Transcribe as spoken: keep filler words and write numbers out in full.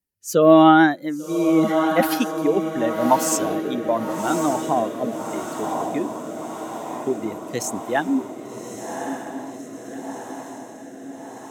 Så vi, jeg fikk jo oppleve masse i barndommen, og har alltid trodd på Gud, bodd i et kristent hjem.